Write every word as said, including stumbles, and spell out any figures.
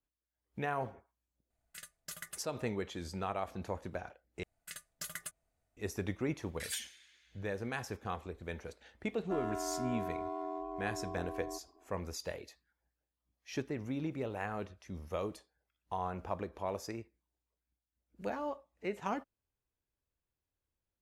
Now, something which is not often talked about is the degree to which there's a massive conflict of interest. People who are receiving massive benefits from the state, should they really be allowed to vote on public policy? Well, it's hard